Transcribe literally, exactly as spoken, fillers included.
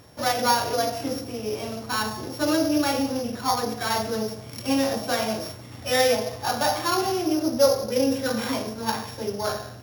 Write about electricity in classes. Some of you might even be college graduates in a science area. Uh, but how many of you have built wind turbines that actually work?